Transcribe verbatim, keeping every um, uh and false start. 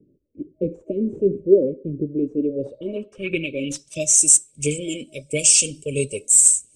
Extensive work in publicity was undertaken against fascist German aggression politics.